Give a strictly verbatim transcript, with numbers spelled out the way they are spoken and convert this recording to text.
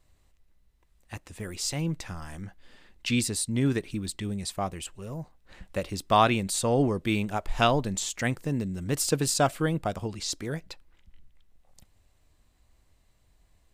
At the very same time, Jesus knew that he was doing his Father's will, that his body and soul were being upheld and strengthened in the midst of his suffering by the Holy Spirit.